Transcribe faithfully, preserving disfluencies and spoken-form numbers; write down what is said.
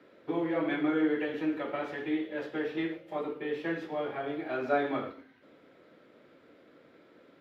improve your memory retention capacity, especially for the patients who are having Alzheimer's.